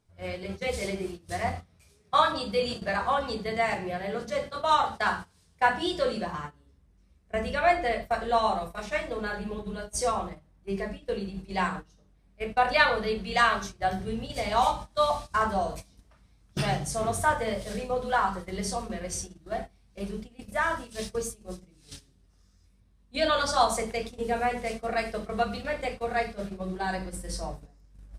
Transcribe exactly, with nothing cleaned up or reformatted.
eh, leggete le delibere, ogni delibera, ogni determina nell'oggetto porta capitoli vari. Praticamente fa, loro, facendo una rimodulazione dei capitoli di bilancio, e parliamo dei bilanci dal duemilaotto ad oggi, cioè sono state rimodulate delle somme residue ed utilizzati per questi contributi. Io non lo so se tecnicamente è corretto, probabilmente è corretto rimodulare queste somme,